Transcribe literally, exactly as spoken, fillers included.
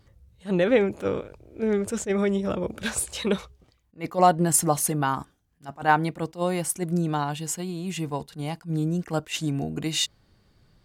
Já nevím, to nevím, co se jim honí hlavou prostě, no. Nikola dnes vlasy má. Napadá mě proto, jestli vnímá, že se její život nějak mění k lepšímu, když